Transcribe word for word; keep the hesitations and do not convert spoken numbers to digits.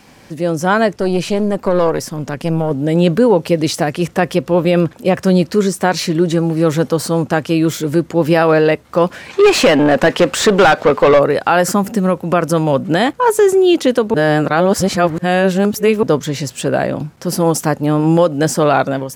Związane to jesienne kolory są takie modne. Nie było kiedyś takich, takie powiem, jak to niektórzy starsi ludzie mówią, że to są takie już wypłowiałe lekko. Jesienne, takie przyblakłe kolory, ale są w tym roku bardzo modne. A ze zniczy to dobrze się sprzedają. To są ostatnio modne solarne.